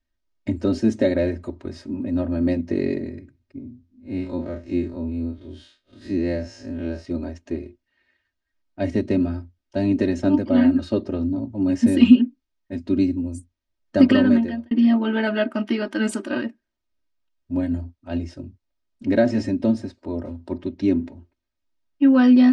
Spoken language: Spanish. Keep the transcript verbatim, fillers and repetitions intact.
Entonces te agradezco pues enormemente que eh, compartir conmigo tus, tus ideas en relación a este, a este tema tan Sí, interesante para claro. nosotros, ¿no? Como es el, Sí, el turismo, sí, tan claro, me prometedor. encantaría volver a hablar contigo tal vez otra vez. Bueno, Alison, gracias entonces por, por tu tiempo. Igual ya.